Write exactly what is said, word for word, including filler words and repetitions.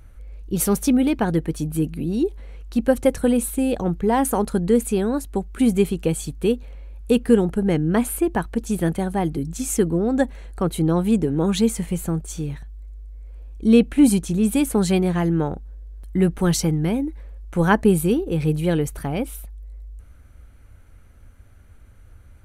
Ils sont stimulés par de petites aiguilles qui peuvent être laissées en place entre deux séances pour plus d'efficacité et que l'on peut même masser par petits intervalles de dix secondes quand une envie de manger se fait sentir. Les plus utilisés sont généralement le point Shenmen pour apaiser et réduire le stress,